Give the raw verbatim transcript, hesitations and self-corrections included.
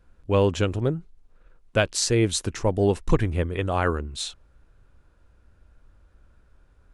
Well, gentlemen, that saves the trouble of putting him in irons.